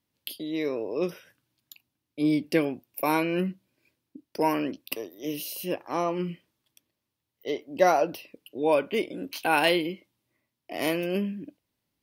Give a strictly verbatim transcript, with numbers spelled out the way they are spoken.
Q Ito Van Brontes. Um, it got water inside, and